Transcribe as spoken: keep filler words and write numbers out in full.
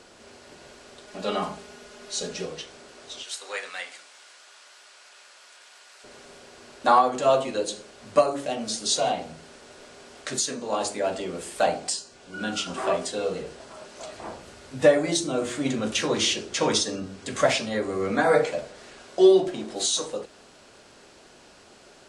I don't know, said George. It's just the way they make them. Now, I would argue that both ends the same could symbolise the idea of fate. We mentioned fate earlier. There is no freedom of choice, choice in Depression-era America. All people suffer.